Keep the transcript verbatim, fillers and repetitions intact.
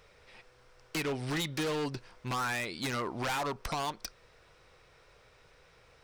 It'll rebuild my, you know, router prompt